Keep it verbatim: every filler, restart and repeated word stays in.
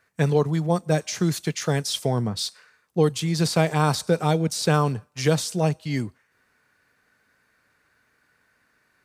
And Lord, we want that truth to transform us. Lord Jesus, I ask that I would sound just like you.